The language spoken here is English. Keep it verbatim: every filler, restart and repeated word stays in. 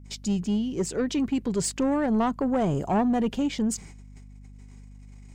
H D D is urging people to store and lock away all medications